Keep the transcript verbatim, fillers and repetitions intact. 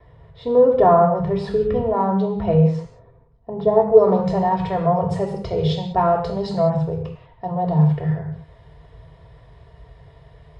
She moved on with her sweeping, lounging pace, and Jack Wilmington, after a moment's hesitation, bowed to Miss Northwick and went after her.